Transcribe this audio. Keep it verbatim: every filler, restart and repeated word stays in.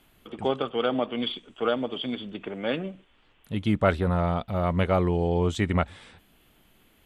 Η ποιοτικότητα του, ρέμα, του ρέματος είναι συγκεκριμένη. Εκεί υπάρχει ένα α, μεγάλο ζήτημα.